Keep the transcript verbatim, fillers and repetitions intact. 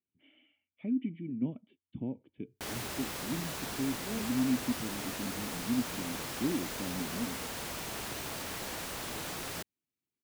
How did you not talk to us? You have to say how many people that you can have a unity and do it.